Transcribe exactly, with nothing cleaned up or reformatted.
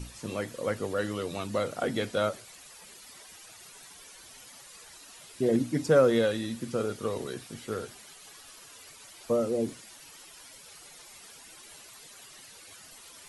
Isn't like like a regular one, but I get that. Yeah, you could tell. Yeah, you could tell the throwaways for sure. But like,